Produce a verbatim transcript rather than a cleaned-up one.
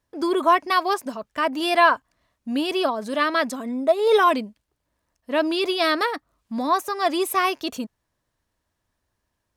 दुर्घटनावश धक्का दिएर मेरी हजुरआमा झन्डै लडिन् र मेरी आमा मसँग रिसाएकी थिइन्।